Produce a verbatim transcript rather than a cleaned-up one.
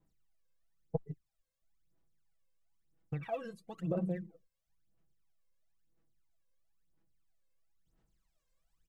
بنحاول نظبطها بقى، فاهم.